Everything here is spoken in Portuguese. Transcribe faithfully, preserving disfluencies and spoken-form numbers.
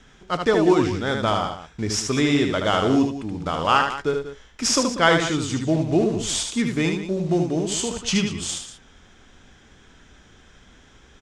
até hoje, né, da Nestlé, da Garoto, da Lacta, que são caixas de bombons que vêm com bombons sortidos.